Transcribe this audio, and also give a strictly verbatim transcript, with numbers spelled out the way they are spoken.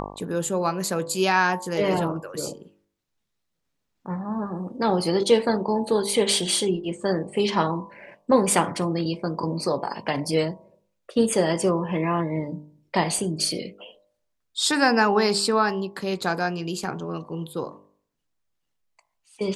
就比如说玩个手机啊之类的这种东西。哦，那我觉得这份工作确实是一份非常梦想中的一份工作吧，感觉听起来就很让人感兴趣。是的呢，我也希望你可以找到你理想中的工作。谢